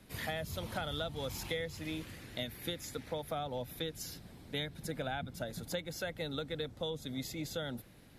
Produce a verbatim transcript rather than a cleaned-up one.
has some kind of level of scarcity and fits the profile or fits their particular appetite. So take a second, look at their posts. If you see certain